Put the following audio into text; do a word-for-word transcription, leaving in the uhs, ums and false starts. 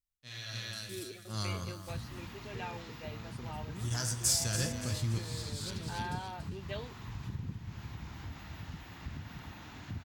E eu, pe- eu gosto muito de olhar o dez atual, He assim, hasn't e said it, but he would. aí. Ah, então,